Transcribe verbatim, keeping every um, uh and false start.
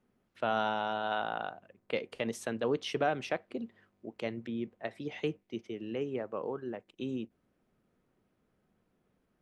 فكان السندوتش بقى مشكل، وكان بيبقى فيه حتة اللي هي بقول لك ايه.